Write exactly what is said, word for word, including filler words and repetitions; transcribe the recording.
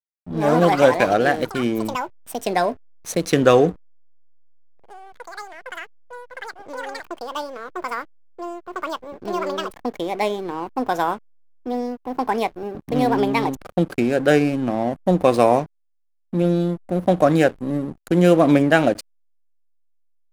Nếu một người phải ở lại thì sẽ chiến đấu. Sẽ chiến đấu. Không khí ở đây nó không có gió, nhưng cũng không có nhiệt. Cứ như bọn mình đang ở. Không khí ở đây nó không có gió, nhưng cũng không có nhiệt. Cứ như bọn mình đang ở